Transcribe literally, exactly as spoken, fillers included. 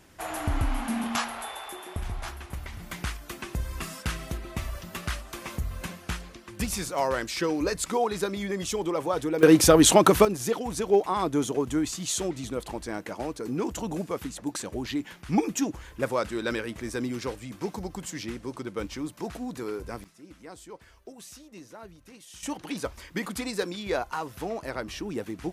This is R M Show. Let's go, les amis. Une émission de la voix de l'Amérique, service francophone zéro zéro un deux zéro deux six cent dix-neuf trente et un quarante. Notre groupe Facebook, c'est Roger Muntu, la voix de l'Amérique, les amis. Aujourd'hui, beaucoup, beaucoup de sujets, beaucoup de bonnes choses, beaucoup de, d'invités, bien sûr, aussi des invités surprises. Mais écoutez, les amis, avant R M Show, il y avait beaucoup